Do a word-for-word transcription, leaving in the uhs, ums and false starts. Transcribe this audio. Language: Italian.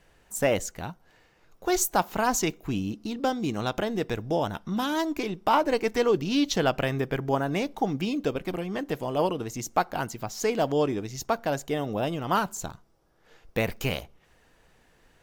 pazzesca, questa frase qui il bambino la prende per buona, ma anche il padre che te lo dice la prende per buona, ne è convinto, perché probabilmente fa un lavoro dove si spacca, anzi fa sei lavori dove si spacca la schiena e non guadagna una mazza. Perché?